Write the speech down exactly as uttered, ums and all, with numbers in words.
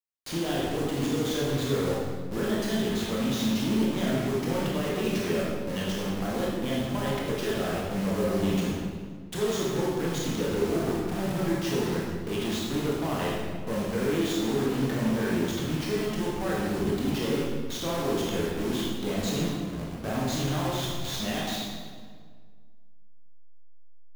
T I fourteen zero seven zero. We're in attendance for E C G and we're joined by Adria, an excellent pilot, and Mike, a Jedi from the Rebel Legion. Toys of Hope brings together over five hundred children, ages three to five, from various lower-income areas to be treated to a party with a D J, Star Wars characters, dancing, bouncy house, snacks,